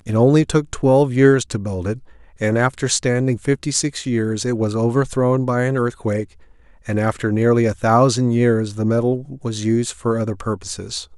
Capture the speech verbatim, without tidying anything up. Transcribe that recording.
It only took twelve years to build it, and after standing fifty-six years it was overthrown by an earthquake, and after nearly a thousand years the metal was used for other purposes.